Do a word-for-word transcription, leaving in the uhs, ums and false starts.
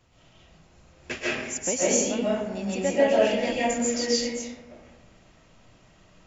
Спасибо, мне тебя тоже приятно слышать.